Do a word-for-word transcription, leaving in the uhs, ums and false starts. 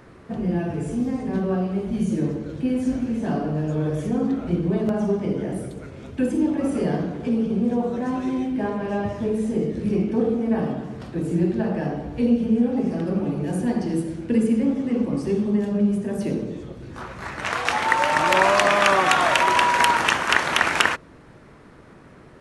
De la resina agroalimenticio, que es utilizado en la elaboración de nuevas botellas. Recibe presea el ingeniero Jaime Cámara Pérez, director general. Recibe placa el ingeniero Alejandro Molina Sánchez, presidente del Consejo de Administración.